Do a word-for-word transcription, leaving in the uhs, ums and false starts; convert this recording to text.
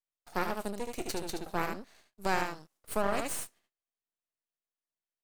khá là phân tích thị trường chứng khoán và Forex.